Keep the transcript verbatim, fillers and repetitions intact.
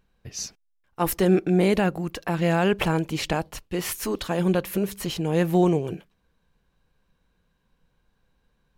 Auf dem Mädergut-Areal plant die Stadt bis zu dreihundertfünfzig neue Wohnungen.